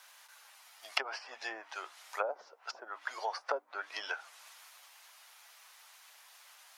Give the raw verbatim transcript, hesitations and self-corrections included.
Une capacité de places, c'est le plus grand stade de l'île.